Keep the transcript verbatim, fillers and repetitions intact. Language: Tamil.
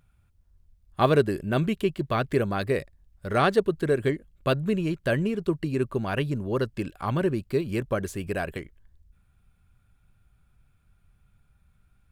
அவரது நம்பிக்கைக்குப் பாத்திரமாக, ராஜபுத்திரர்கள் பத்மினியை தண்ணீர் தொட்டி இருக்கும் அறையின் ஓரத்தில் அமர வைக்க ஏற்பாடு செய்கிறார்கள்.